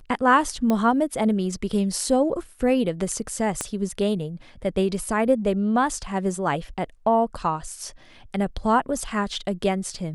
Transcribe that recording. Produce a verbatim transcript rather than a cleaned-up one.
At last, Muhammad's enemies became so afraid of the success he was gaining that they decided they must have his life at all costs, and a plot was hatched against him.